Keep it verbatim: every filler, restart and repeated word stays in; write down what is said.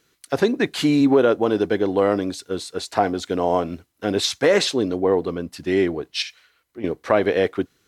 I think the key, with one of the bigger learnings as, as time has gone on, and especially in the world I'm in today, which, you know, private equity